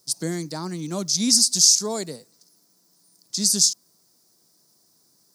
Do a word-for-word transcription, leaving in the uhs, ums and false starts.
is bearing down on you. No, Jesus destroyed it. Jesus destroyed